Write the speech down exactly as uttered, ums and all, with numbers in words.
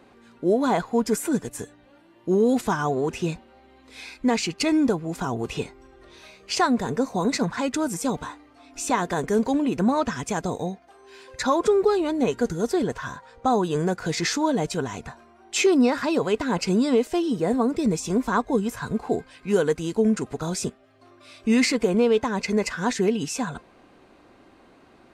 无外乎就四个字：无法无天。那是真的无法无天，上敢跟皇上拍桌子叫板，下敢跟宫里的猫打架斗殴。朝中官员哪个得罪了他，报应那可是说来就来的。去年还有位大臣因为非议阎王殿的刑罚过于残酷，惹了嫡公主不高兴，于是给那位大臣的茶水里下了